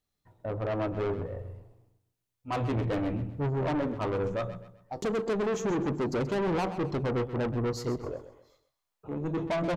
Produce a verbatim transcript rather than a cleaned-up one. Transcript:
তারপর আমাদের মাল্টিভিটামিন অনেক ভালো রেজাল্ট। আচ্ছা, করতে গেলে শুরু করতে চাই, কেমন লাভ করতে পারবে প্রোডাক্টগুলো সেল করে? যদি